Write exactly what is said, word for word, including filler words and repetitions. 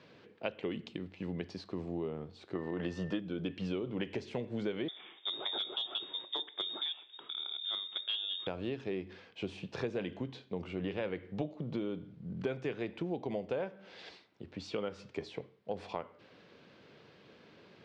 at Loïc, et puis vous mettez ce que vous, euh, ce que vous, les idées de, d'épisodes ou les questions que vous avez. Servir et je suis très à l'écoute, donc je lirai avec beaucoup de, d'intérêt tous vos commentaires. Et puis si on a assez de questions, on fera.